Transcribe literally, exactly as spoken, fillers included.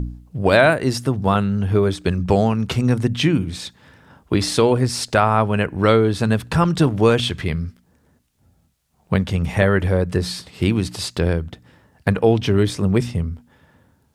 Where is the one who has been born King of the Jews? We saw his star when it rose and have come to worship him." When King Herod heard this, he was disturbed, and all Jerusalem with him.